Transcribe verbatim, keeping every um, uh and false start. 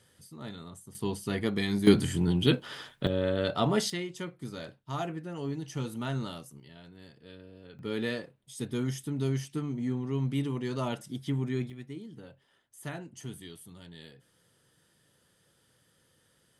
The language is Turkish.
Aynen, aslında Souls-like'a benziyor düşününce. Ee, ama şey çok güzel. Harbiden oyunu çözmen lazım yani. Ee, böyle işte dövüştüm dövüştüm yumruğum bir vuruyor da artık iki vuruyor gibi değil de sen çözüyorsun hani.